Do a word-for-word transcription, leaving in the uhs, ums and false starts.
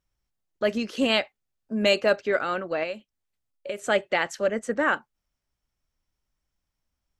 like you can't make up your own way. It's like that's what it's about.